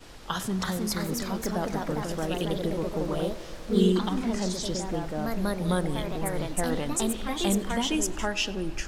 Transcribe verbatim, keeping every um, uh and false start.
Oftentimes, when we talk about the birthright in a biblical way, we oftentimes just think of money, money and inheritance. And, and that is partially true.